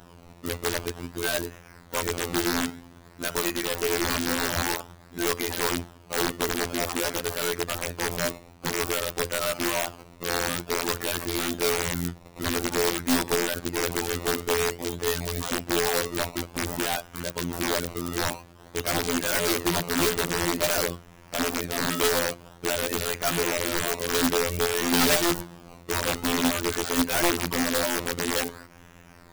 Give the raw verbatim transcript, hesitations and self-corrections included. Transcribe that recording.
Los temas culturales, cuando conviven, la política exterior, lo que son, aún por la ciudad, que te sabe que pasan cosas, porque se da respuesta rápida, todos los crecimientos, lo que todo el tiempo, la arquitectura del puente, puente, el municipio, la justicia, la policía, la seguridad, estamos encarando los temas políticos preparados, estamos pensando la red de cambio, la red de corriente donde digamos, los partidos más de sesenta años, y como lo vamos a pelear.